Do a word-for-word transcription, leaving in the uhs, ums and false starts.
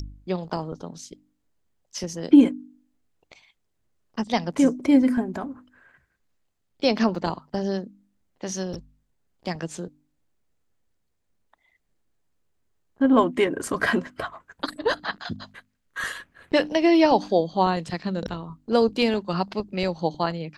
用到的东西，其实电它是两个字，电电是看得到吗？电看不到，但是但是两个字。那漏电的时候看得到。那那个要有火花你才看得到，漏电如果它不没有火花你也看